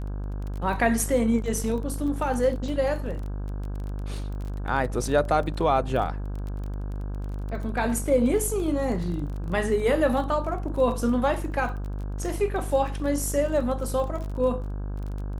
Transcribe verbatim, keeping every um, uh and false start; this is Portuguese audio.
Uma calistenia assim eu costumo fazer direto, velho. Ah, então você já tá habituado já. É com calistenia sim, né? De... Mas aí é levantar o próprio corpo. Você não vai ficar... Você fica forte, mas você levanta só o próprio corpo.